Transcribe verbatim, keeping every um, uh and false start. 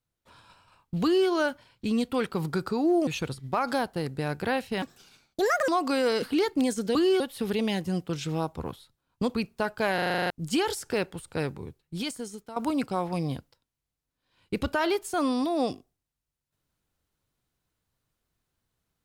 было, и не только в ГКУ, еще раз, богатая биография. И много-много лет мне задают все время один и тот же вопрос. Ну, быть такая дерзкая пускай будет, если за тобой никого нет. И Поталицын, ну...